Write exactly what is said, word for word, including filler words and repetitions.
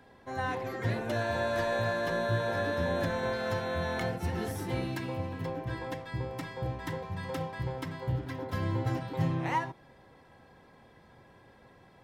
Like a river to the sea.